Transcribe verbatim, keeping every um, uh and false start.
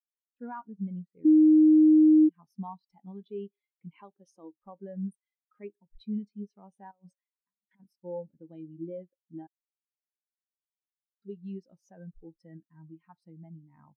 Throughout this mini-series, how smart technology can help us solve problems, create opportunities for ourselves, and transform the way we live, learn. We use are so important, and we have so many now.